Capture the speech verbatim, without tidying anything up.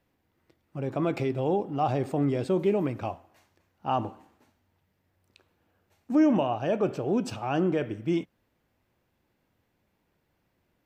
我哋咁嘅祈禱，那係奉耶穌基督名求，阿門。Wilma 係一個早產嘅 B B。